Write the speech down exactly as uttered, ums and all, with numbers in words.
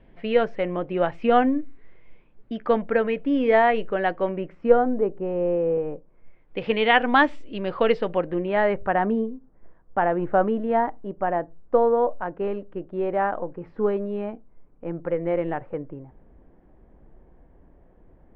desafíos en motivación y comprometida y con la convicción de que de generar más y mejores oportunidades para mí, para mi familia y para todo aquel que quiera o que sueñe emprender en la Argentina.